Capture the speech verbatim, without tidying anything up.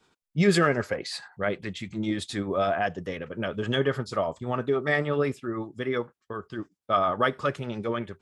user interface, right, that you can use to uh, add the data. But no, there's no difference at all. If you want to do it manually through video or through uh, right clicking and going to